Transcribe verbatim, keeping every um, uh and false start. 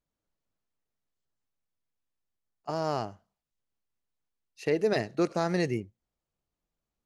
Aa, şey değil mi? Dur tahmin edeyim.